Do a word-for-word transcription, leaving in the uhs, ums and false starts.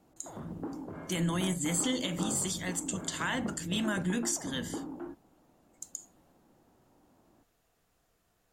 Der neue Sessel erwies sich als total bequemer Glücksgriff.